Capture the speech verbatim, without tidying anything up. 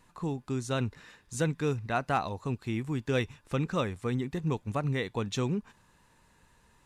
khu cư dân, dân cư đã tạo không khí vui tươi, phấn khởi với những tiết mục văn nghệ quần chúng.